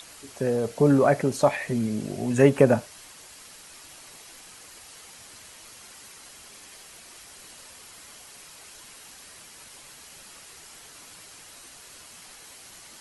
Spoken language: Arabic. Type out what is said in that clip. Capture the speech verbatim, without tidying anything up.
كله اكل صحي وزي كده.